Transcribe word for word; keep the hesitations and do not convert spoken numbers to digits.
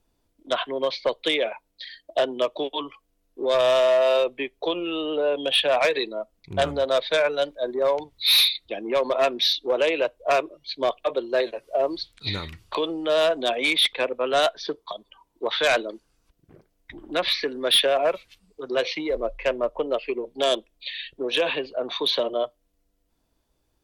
نحن نستطيع أن نقول وبكل مشاعرنا أننا فعلا اليوم يعني يوم أمس وليلة أمس ما قبل ليلة أمس نعم. كنا نعيش كربلاء صدقا وفعلا نفس المشاعر، لا سيما كما كنا في لبنان نجهز أنفسنا